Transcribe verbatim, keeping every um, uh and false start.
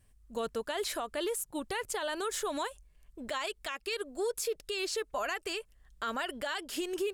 গতকাল সকালে স্কুটার চালানোর সময় গায়ে কাকের গু ছিটকে এসে পড়াতে আমার গা ঘিনঘিন